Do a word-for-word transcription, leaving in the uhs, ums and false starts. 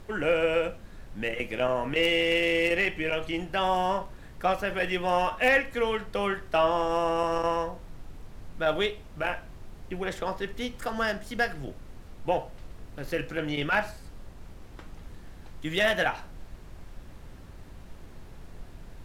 Mes grands-mères et puis en dedans, quand ça fait du vent, elle croule tout le temps. Ben oui, ben, il voulait chanter petite comme un petit bagveau. Bon, c'est le premier mars. Tu viendras.